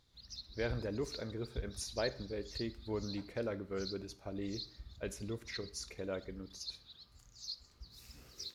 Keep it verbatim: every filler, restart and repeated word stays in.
Während der Luftangriffe im Zweiten Weltkrieg wurden die Kellergewölbe des Palais als Luftschutzkeller genutzt.